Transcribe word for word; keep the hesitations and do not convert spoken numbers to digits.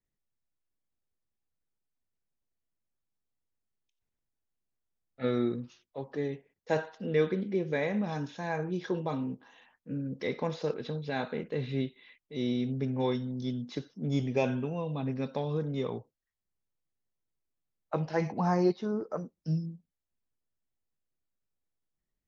Ừ, ok. Thật, nếu cái những cái vé mà hàng xa ghi không bằng ừm, cái concert ở trong rạp ấy, tại vì thì mình ngồi nhìn trực nhìn gần đúng không, màn hình nó to hơn nhiều. Âm thanh cũng hay ấy chứ, âm ừm,